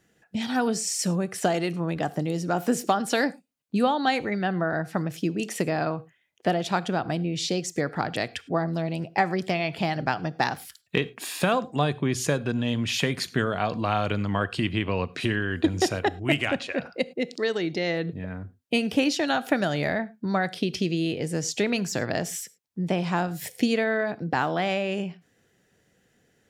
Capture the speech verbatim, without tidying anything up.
Man, I was so excited when we got the news about this sponsor. You all might remember from a few weeks ago that I talked about my new Shakespeare project where I'm learning everything I can about Macbeth. It felt like we said the name Shakespeare out loud and the marquee people appeared and said, we gotcha. It really did. Yeah. In case you're not familiar, Marquee T V is a streaming service. They have theater, ballet,